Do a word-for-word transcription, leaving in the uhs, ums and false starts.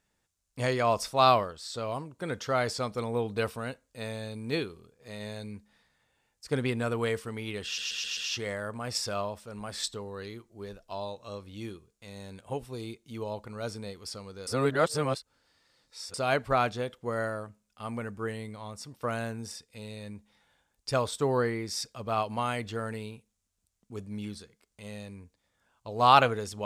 Hey y'all, it's Flowers. So I'm going to try something a little different and new. And it's going to be another way for me to sh- share myself and my story with all of you. And hopefully you all can resonate with some of this. Side project where I'm going to bring on some friends and tell stories about my journey with music. And a lot of it is